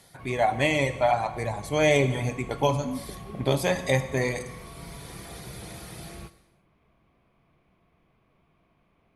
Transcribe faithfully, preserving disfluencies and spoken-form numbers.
aspiras a metas, aspiras a sueños, ese tipo de cosas. Entonces, este,